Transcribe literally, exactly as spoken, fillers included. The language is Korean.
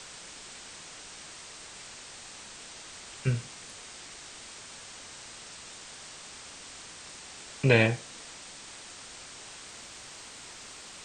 음. 네.